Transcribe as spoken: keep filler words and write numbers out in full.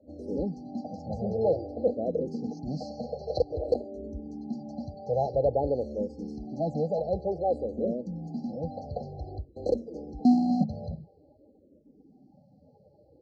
Bei der, bei der Bahn noch meistens. Du weißt, du hast auch einen Punkt weiter, ne? Ja. Ja.